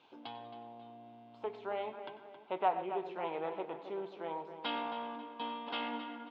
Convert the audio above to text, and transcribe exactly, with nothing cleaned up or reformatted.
sixth string, hit that muted string, and then hit the two strings.